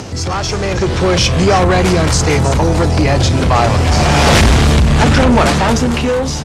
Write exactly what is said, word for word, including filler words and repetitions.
Slasher Man could push the already unstable over the edge into violence. I've done, what, a thousand kills?